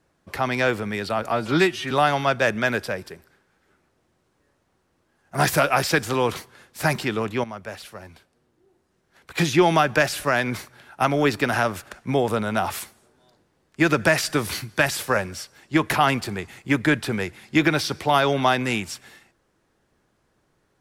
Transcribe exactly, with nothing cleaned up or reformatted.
coming over me as I, I was literally lying on my bed meditating. And I, th- I said to the Lord, thank you, Lord, you're my best friend. Because you're my best friend, I'm always going to have more than enough. You're the best of best friends. You're kind to me. You're good to me. You're going to supply all my needs.